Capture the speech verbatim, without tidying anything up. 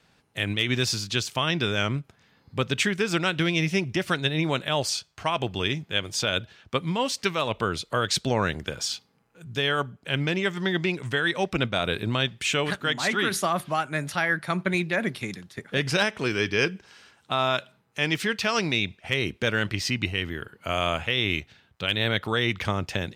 and maybe this is just fine to them. But the truth is they're not doing anything different than anyone else, probably. They haven't said. But most developers are exploring this. They're and many of them are being very open about it. In my show with Greg Street, Microsoft bought an entire company dedicated to it. Exactly, they did. Uh, and if you're telling me, hey, better N P C behavior, uh, hey, dynamic raid content,